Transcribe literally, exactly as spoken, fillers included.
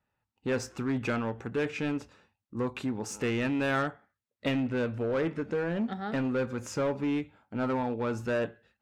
He has three general predictions. Loki will stay in there, in the void that they're in, uh-huh. and live with Sylvie. Another one was that